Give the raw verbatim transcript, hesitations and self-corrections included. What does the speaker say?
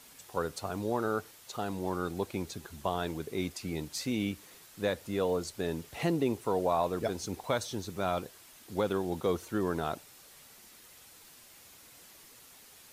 It's part of Time Warner. Time Warner looking to combine with A T and T. That deal has been pending for a while. There have yep. been some questions about whether it will go through or not.